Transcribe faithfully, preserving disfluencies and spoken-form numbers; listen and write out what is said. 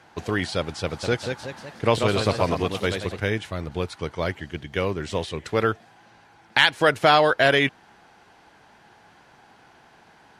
three seven seven six. You can also hit us up on the Blitz Facebook page. Find the Blitz, click like, you're good to go. There's also Twitter, at Fred Faour, at A.